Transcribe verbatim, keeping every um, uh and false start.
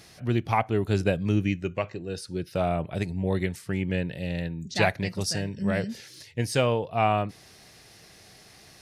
really popular because of that movie, The Bucket List, with um, I think Morgan Freeman and Jack, Jack Nicholson, Nicholson, right? Mm-hmm. And so um,